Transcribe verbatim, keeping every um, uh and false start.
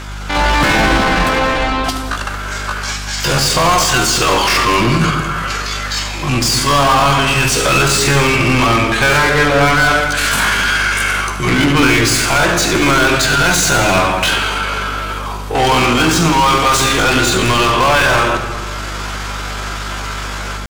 Das war's jetzt auch schon. Und zwar habe ich jetzt alles hier unten in meinem Keller gelagert. Und übrigens, falls ihr mal Interesse habt und wissen wollt, was ich alles immer dabei habe,